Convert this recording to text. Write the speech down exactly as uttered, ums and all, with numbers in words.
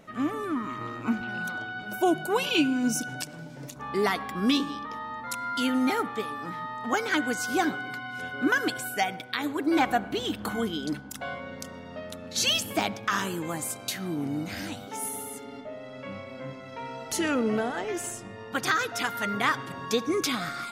Mm. For queens like me. You know, Bing, when I was young, Mummy said I would never be queen. She said I was too nice. Too nice? But I toughened up, didn't I?